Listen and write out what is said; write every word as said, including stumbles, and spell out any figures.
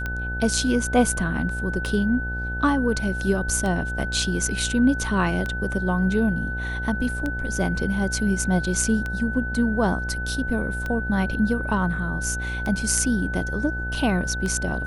As she is destined for the king, I would have you observe that she is extremely tired with the long journey, and before presenting her to His Majesty, you would do well to keep her a fortnight in your own house, and to see that a little care is bestowed